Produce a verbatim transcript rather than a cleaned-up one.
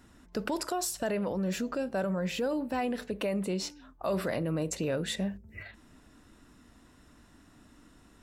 De podcast waarin we onderzoeken waarom er zo weinig bekend is over endometriose.